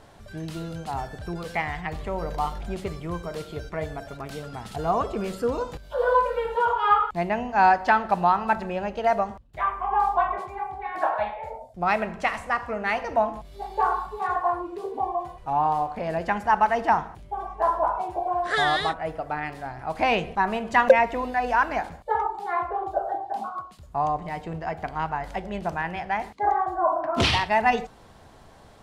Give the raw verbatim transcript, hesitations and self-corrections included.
dương dương từ tua ca hai châu rồi bỏ như cái vua còn đôi chiếc prey mặt rồi bỏ dương mà alo chị miền xuống ngày nắng trong cầm món mặt miệng ấy cái đấy bông mọi mình chạ đáp luôn nấy các bông ok lấy trong start bật đây cho bật đây có bàn rồi ok và mình trong nhà chun đây ớt nè ồ nhà chun ở tầng a bài anh miên và má nè đấy ta cái đây